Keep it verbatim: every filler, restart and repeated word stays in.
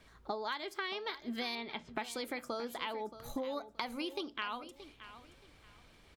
A lot of time, then, especially for clothes, I will pull everything out